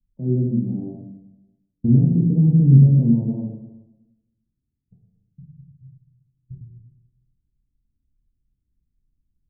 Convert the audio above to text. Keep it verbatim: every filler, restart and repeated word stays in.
نتكلم آه، ونرتب كده، ممكن نسافر مع بعض.